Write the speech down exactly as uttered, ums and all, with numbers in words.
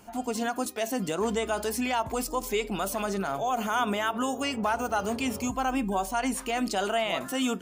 आपको कुछ ना कुछ पैसे जरूर देगा, तो इसलिए आपको इसको फेक मत समझना। और हाँ, मैं आप लोगों को एक बात बता दूं कि इसके ऊपर अभी बहुत सारे स्कैम चल रहे हैं। यूट्यूब